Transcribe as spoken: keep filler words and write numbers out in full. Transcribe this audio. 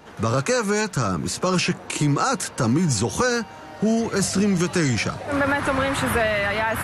ברכבת המספר שכמעט תמיד זוכה הוא עשרים ותשע. הם באמת אומרים שזה היה